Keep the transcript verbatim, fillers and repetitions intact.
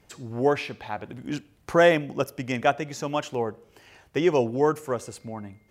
worship habit. Pray and let's begin. God, thank you so much, Lord, that you have a word for us this morning.